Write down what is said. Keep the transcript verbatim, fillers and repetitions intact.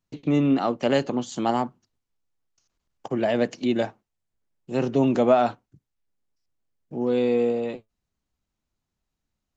اتنين او تلاتة نص ملعب، كل لعيبه تقيله غير دونجا بقى و